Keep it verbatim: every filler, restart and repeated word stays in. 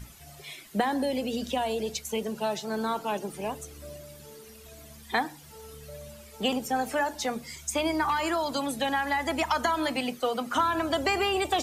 Ben böyle bir hikayeyle çıksaydım karşına ne yapardın Fırat? Ha? Gelip sana Fırat'cığım seninle ayrı olduğumuz dönemlerde bir adamla birlikte oldum. Karnımda bebeğini taşıdım.